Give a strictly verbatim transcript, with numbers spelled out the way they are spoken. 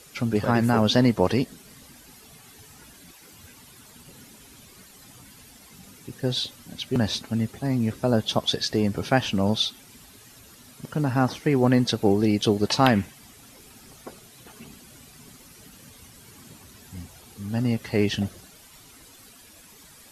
From behind now as anybody. Because, let's be honest, when you're playing your fellow top sixteen professionals, you're going to have three one interval leads all the time. On many occasions.